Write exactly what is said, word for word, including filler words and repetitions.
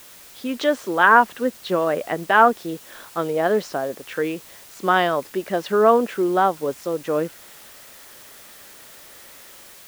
He just laughed with joy, and Balki, on the other side of the tree, smiled because her own true love was so joyful.